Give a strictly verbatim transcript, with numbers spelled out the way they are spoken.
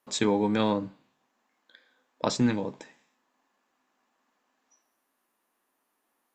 같이 먹으면 맛있는 것 같아.